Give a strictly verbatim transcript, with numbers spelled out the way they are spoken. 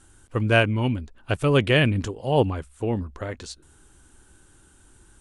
From that moment, I fell again into all my former practices.